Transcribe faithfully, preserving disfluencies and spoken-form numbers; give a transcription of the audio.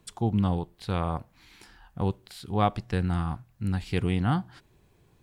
скубна от, от лапите на, на хероина.